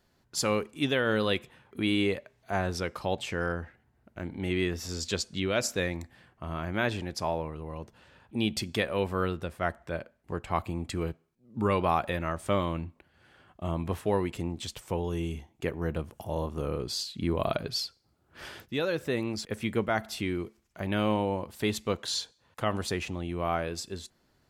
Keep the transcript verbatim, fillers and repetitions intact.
So either like we as a culture, maybe this is just U S thing, uh, I imagine it's all over the world, need to get over the fact that we're talking to a robot in our phone um, before we can just fully get rid of all of those U Is. The other things, if you go back to, I know Facebook's conversational U I is, is